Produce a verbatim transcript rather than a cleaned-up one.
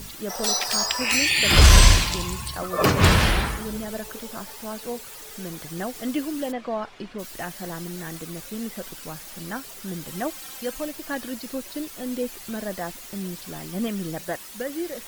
የፖለቲካ ትግል በመንግስት የሚጫወቱት የሚያበረክቱት አስተዋጽኦ ምንድነው? እንዲሁም ለነገዋ ኢትዮጵያ ሰላምና አንድነት የሚሰጡት ዋስትና ምንድነው? የፖለቲካ ድርጅቶችን እንዴት መረዳት እንችላለን የሚል ነበር። በዚህ